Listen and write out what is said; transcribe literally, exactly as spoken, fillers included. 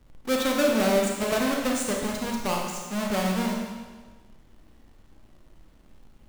Whichever ways the letter has been slipped into his box, well done him.